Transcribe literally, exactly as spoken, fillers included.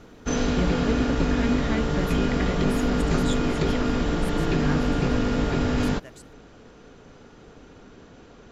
Ihre rühmte Bekanntheit basiert allerdings fast ausschließlich auf